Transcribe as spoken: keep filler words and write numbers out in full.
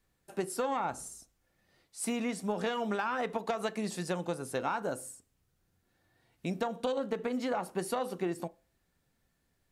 pessoas, se eles morreram lá, é por causa que eles fizeram coisas erradas? Então, tudo depende das pessoas, o que eles estão